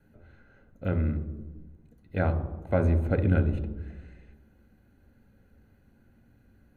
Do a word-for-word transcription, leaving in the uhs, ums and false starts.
ähm, ja, quasi verinnerlicht.